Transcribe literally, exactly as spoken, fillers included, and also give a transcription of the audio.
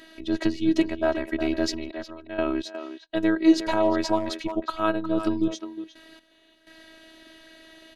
Just because you think about it every day doesn't mean everyone knows. And there is power as long as people kind of know the loose.